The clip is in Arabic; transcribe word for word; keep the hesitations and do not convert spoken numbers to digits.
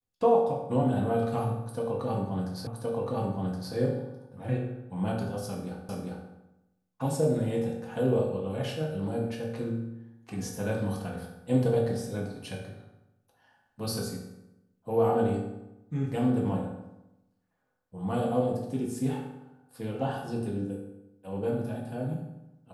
طاقة، نوع من أنواع الكهرباء، الطاقة الكهرومغناطيسية، الطاقة الكهرومغناطيسية تمام، والمية بتتأثر بيها بيها حسب نيتك حلوة ولا وحشة. المية بتشكل كريستالات مختلفة. امتى بقى الكريستالات دي بتتشكل؟ بص يا سيدي، هو عمل ايه؟ جمد المية، والمية أول ما تبتدي تسيح في لحظة الذوبان بتاعتها يعني